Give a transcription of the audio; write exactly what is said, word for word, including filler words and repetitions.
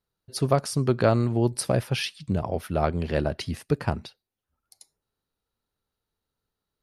zu wachsen begann, wurden zwei verschiedene Auflagen relativ bekannt.